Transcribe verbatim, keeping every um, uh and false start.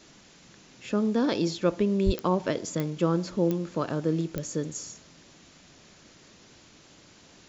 Shonda is dropping me off at Saint John's Home for Elderly Persons